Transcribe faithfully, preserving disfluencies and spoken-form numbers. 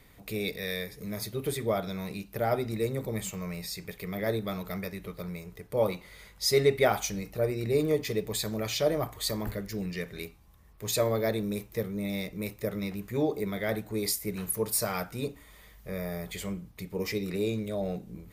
che eh, innanzitutto si guardano i travi di legno come sono messi, perché magari vanno cambiati totalmente. Poi se le piacciono i travi di legno ce li possiamo lasciare, ma possiamo anche aggiungerli, possiamo magari metterne, metterne di più, e magari questi rinforzati, eh, ci sono tipologie di legno